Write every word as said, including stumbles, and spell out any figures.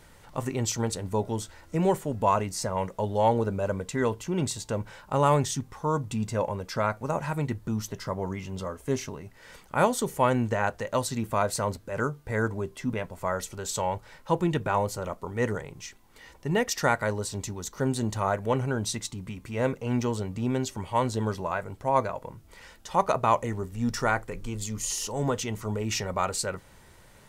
of the instruments and vocals, a more full-bodied sound along with a metamaterial tuning system allowing superb detail on the track without having to boost the treble regions artificially. I also find that the L C D five sounds better paired with tube amplifiers for this song, helping to balance that upper mid-range. The next track I listened to was Crimson Tide one hundred sixty B P M Angels and Demons from Hans Zimmer's Live in Prague album. Talk about a review track that gives you so much information about a set of